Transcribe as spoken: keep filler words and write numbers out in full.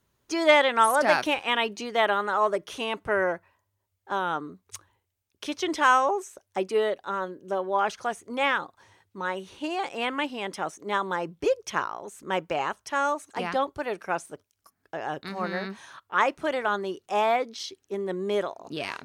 do that in all Stuff. of the cam- and I do that on the, all the camper um, kitchen towels. I do it on the washcloths. Now, my hand and my hand towels. Now, my big towels, my bath towels, yeah. I don't put it across the uh, corner. Mm-hmm. I put it on the edge in the middle. Yeah.